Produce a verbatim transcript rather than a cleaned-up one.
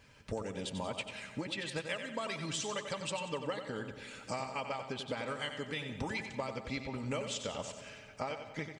reported as much, which is that everybody who sort of comes on the record uh, about this matter after being briefed by the people who know stuff uh,